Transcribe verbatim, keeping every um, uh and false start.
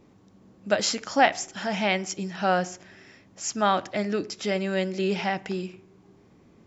but she clasped her hands in hers smiled and looked genuinely happy